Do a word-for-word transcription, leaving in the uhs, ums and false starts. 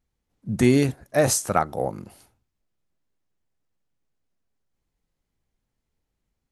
De Estragon.